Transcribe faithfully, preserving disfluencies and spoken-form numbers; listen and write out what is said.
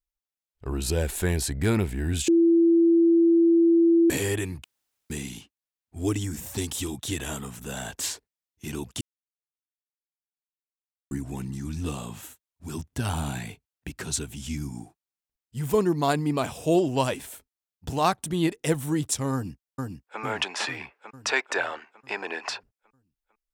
Or is that fancy gun of yours ahead and me? What do you think you'll get out of that? It'll get everyone you love will die because of you. You've undermined me my whole life. Blocked me at every turn. Emergency. Takedown imminent.